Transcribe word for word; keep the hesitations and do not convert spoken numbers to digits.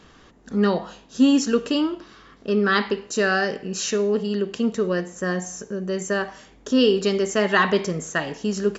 No, he is looking in my picture. Show he looking towards us. There's a cage and there's a rabbit inside. He's looking